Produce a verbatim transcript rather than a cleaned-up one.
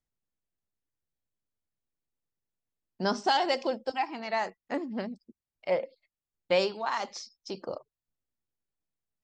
No sabes de cultura general. Eh, Baywatch, chico.